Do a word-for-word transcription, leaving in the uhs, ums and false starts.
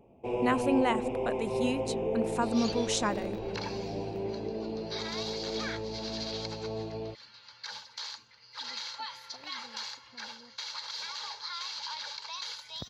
Nothing left but the huge, unfathomable shadow.